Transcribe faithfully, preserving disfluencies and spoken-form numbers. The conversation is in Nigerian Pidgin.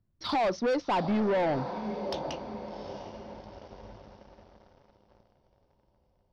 horse wey sabi run.